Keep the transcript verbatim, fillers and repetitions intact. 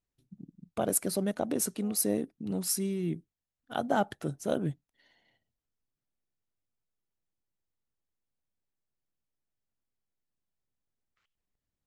Parece que é só minha cabeça que não se, não se adapta, sabe?